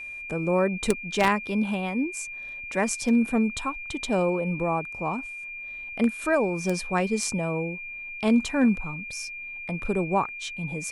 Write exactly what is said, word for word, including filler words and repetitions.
The Lord took Jack in hands, dressed him from top to toe in broadcloth, and frills as white as snow, and turn-pumps, and put a watch in his